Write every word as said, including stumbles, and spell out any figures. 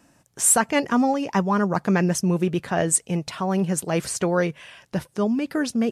Second, Emily, I want to recommend this movie because in telling his life story, the filmmakers make